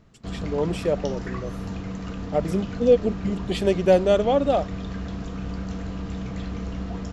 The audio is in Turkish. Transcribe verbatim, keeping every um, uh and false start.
Şimdi onu şey yapamadım ben. Ha bizim burada yurt dışına gidenler var da